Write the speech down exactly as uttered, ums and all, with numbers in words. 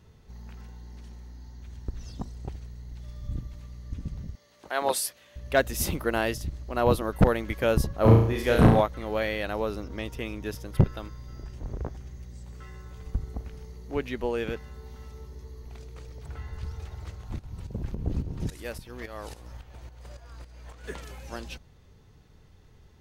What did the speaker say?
I almost got desynchronized when I wasn't recording because I was, these guys were walking away and I wasn't maintaining distance with them. Would you believe it? But yes, here we are. French.